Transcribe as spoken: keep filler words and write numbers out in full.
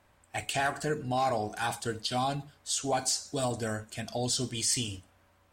A character modeled after John Swartzwelder can also be seen.